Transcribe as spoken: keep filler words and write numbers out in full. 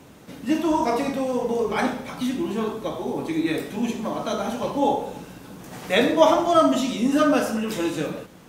이제 또 갑자기 또 뭐 많이 바뀌지 모르셔갖고 갑자기 예, 들어오시고 막 왔다 갔다 하셔갖고 멤버 한 분 한 분씩 인사 말씀을 좀 전해주세요.